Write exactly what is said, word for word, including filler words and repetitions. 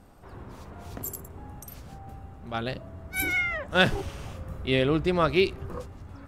Vale. Eh. Y el último aquí.